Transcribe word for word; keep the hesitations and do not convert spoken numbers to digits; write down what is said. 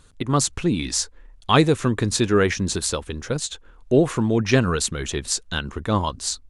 It must please, either from considerations of self-interest or from more generous motives and regards.